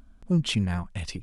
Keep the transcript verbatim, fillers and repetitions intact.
Won't you now, Etty?